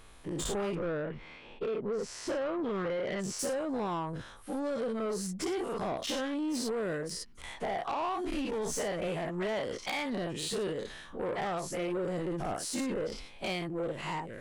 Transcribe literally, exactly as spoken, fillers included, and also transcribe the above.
Zoidberg. It was so learned and so long, full of the most difficult Chinese words, that all people said they had read it and understood it, or else they would have been thought stupid and would have had